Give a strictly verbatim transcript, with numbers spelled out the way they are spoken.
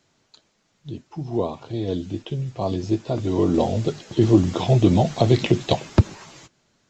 Les pouvoirs réels détenus par les États de Hollande évoluent grandement avec le temps.